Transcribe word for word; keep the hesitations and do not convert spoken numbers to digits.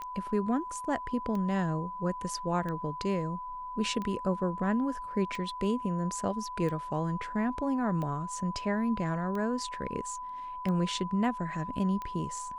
If we once let people know what this water will do, we should be overrun with creatures bathing themselves beautiful and trampling our moss and tearing down our rose trees, and we should never have any peace.